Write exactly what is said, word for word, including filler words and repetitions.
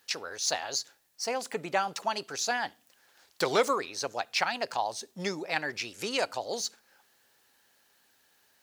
says sales could be down twenty percent. Deliveries of what China calls new energy vehicles